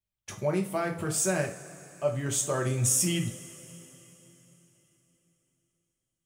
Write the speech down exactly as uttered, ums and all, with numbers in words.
twenty-five percent of your starting seed